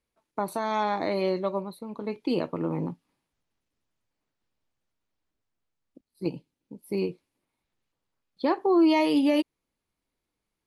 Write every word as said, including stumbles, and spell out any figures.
pasa eh, locomoción colectiva, por lo menos. Sí, sí. Ya, pues, y ahí, y ahí